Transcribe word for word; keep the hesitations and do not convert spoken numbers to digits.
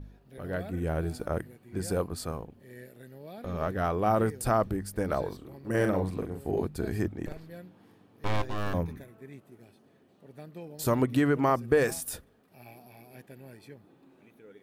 I gotta give y'all this uh, this episode. Uh, I got a lot of topics that I was, man, I was looking forward to hitting it. Um, so I'm gonna give it my best.